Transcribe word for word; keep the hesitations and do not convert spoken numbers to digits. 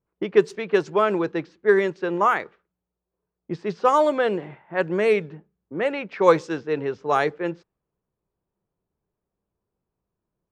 He could speak as one with experience in life. You see, Solomon had made many choices in his life, and